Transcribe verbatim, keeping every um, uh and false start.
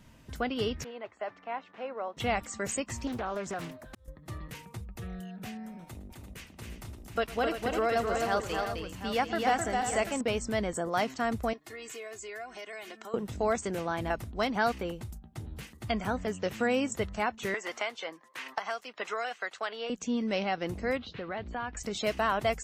twenty eighteen accept cash payroll checks for sixteen dollars um. But what if Pedroia was healthy? The effervescent second baseman is a lifetime point three hundred hitter and a potent force in the lineup, when healthy. And health is the phrase that captures attention. A healthy Pedroia for twenty eighteen may have encouraged the Red Sox to ship out ex